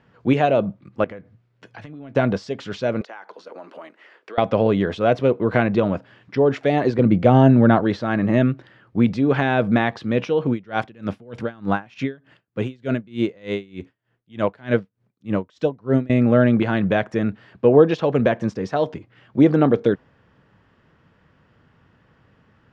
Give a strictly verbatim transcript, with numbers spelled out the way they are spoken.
We had a, like a, I think we went down to six or seven tackles at one point throughout the whole year. So that's what we're kind of dealing with. George Fant is going to be gone. We're not re-signing him. We do have Max Mitchell, who we drafted in the fourth round last year, but he's going to be a, you know, kind of, you know, still grooming, learning behind Becton. But we're just hoping Becton stays healthy. We have the number thirteen.